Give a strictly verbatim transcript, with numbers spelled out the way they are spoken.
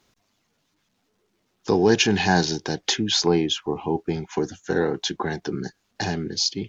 The legend has it that two slaves were hoping for the pharaoh to grant them amnesty.